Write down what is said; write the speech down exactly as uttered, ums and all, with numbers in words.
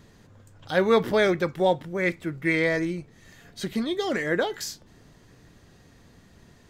I will play with the ball blaster, Daddy. So can you go in air ducts?